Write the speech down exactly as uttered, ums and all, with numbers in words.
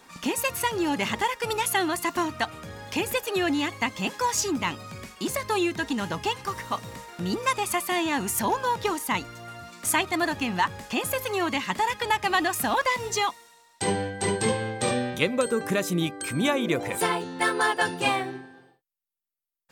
建設産業で働く皆さんをサポート。建設業に合った健康診断、いざという時の土建国保、みんなで支え合う総合共済。埼玉土建は建設業で働く仲間の相談所。現場と暮らしに組合力。埼玉土建。